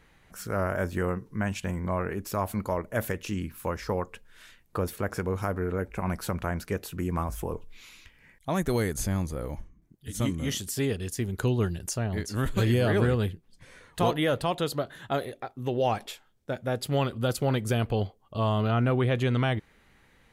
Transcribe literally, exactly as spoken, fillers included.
uh, as you're mentioning, or it's often called F H E for short, because flexible hybrid electronics sometimes gets to be a mouthful. I like the way it sounds, though. You, you should see it. It's even cooler than it sounds. It really, but yeah, really. really. Talk, well, yeah, talk to us about uh, the watch. That that's one. That's one example. Um, I know we had you in the magazine.